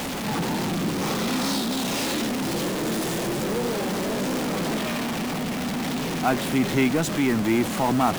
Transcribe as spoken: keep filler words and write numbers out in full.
Als Vitegas B M W Format